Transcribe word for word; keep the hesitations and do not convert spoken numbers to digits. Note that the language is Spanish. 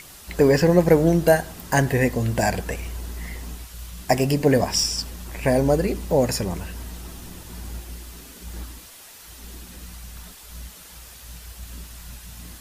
Te voy a hacer una pregunta antes de contarte. ¿A qué equipo le vas? ¿Real Madrid o Barcelona?